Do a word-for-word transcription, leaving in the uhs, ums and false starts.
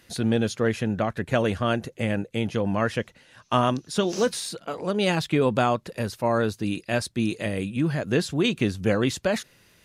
Administration, Doctor Kelly Hunt and Angel Marshak. Um, so let's uh, let me ask you about as far as the S B A. You have this week is very special.